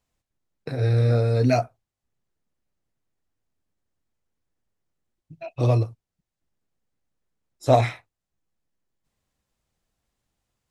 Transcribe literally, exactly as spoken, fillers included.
آه لا. غلط. صح.